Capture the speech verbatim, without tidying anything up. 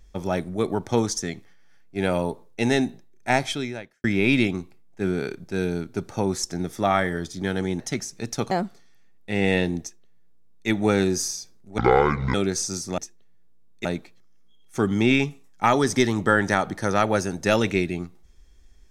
of like what we're posting, you know, and then actually like creating the the the post and the flyers, you know what I mean? It takes it took yeah. and it was what I noticed is like like for me, I was getting burned out because I wasn't delegating